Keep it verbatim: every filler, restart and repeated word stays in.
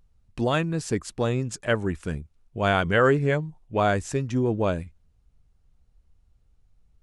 Blindness explains everything. Why I marry him, why I send you away.